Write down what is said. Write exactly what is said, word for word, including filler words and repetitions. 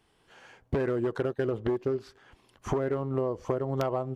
Pero yo creo que los Beatles fueron, lo- fueron una banda